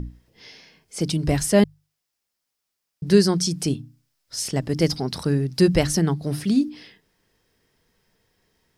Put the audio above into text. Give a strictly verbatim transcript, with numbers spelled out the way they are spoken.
C'est une personne, deux entités. Cela peut être entre deux personnes en conflit,